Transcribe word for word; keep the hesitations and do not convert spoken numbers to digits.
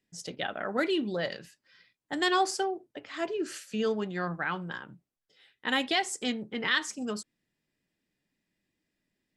together? Where do you live? And then also, like, how do you feel when you're around them? And I guess in, in asking those